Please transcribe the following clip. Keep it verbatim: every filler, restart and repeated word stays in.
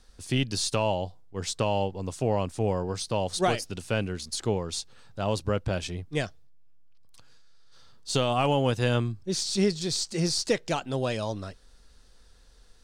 feed to Stahl, where Stahl on the four on four, where Stahl splits right. the defenders and scores. That was Brett Pesce. Yeah. So I went with him. His, his just his stick got in the way all night.